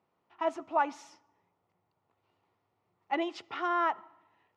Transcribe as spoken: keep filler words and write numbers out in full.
has a place. And each part